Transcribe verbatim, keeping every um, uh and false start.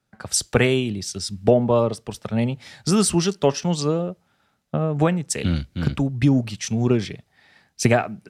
някакъв спрей или с бомба разпространени, за да служат точно за а, военни цели, mm-hmm. като биологично оръжие. Сега,